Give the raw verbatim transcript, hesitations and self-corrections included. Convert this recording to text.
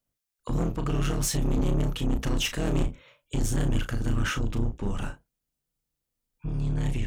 Он погружался в меня мелкими толчками и замер, когда вошел до упора. Ненавижу.